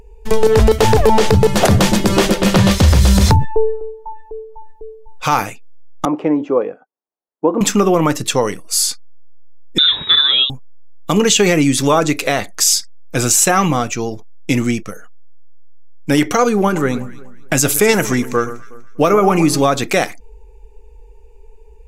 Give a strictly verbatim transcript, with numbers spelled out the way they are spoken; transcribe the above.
Hi, I'm Kenny Gioia. Welcome to another one of my tutorials. I'm going to show you how to use Logic X as a sound module in Reaper. Now you're probably wondering, as a fan of Reaper, why do I want to use Logic X?